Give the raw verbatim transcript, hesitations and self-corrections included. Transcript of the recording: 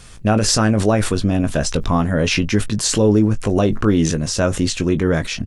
Not a sign of life was manifest upon her as she drifted slowly with the light breeze in a southeasterly direction.